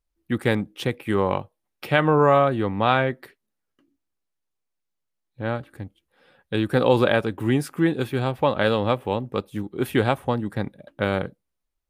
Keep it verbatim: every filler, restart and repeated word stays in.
You can check your camera, your mic. Yeah, you can. Uh, you can also add a green screen if you have one. I don't have one, but you, if you have one, you can uh,